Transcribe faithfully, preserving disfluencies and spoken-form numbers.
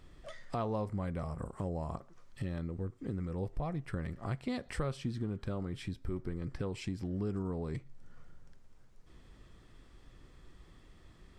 I love my daughter a lot, and we're in the middle of potty training. I can't trust she's going to tell me she's pooping until she's literally